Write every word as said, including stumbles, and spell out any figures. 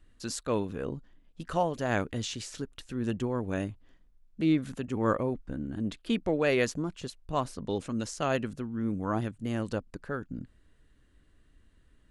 Missus Scoville, he called out as she slipped through the doorway. "Leave the door open, and keep away as much as possible from the side of the room where I have nailed up the curtain."